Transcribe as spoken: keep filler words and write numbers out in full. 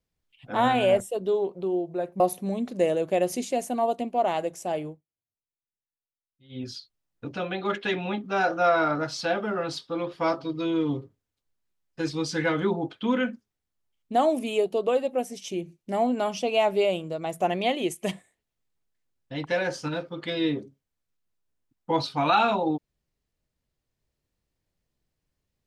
Ah, Ah, essa do, do Black, gosto muito dela. Eu quero assistir essa nova temporada que saiu. isso. Eu também gostei muito da, da, da Severance pelo fato do. Não sei se você já viu Ruptura. Não vi, eu tô doida pra assistir. Não, não cheguei a ver ainda, mas tá na minha lista. É interessante porque. Posso falar? Ou...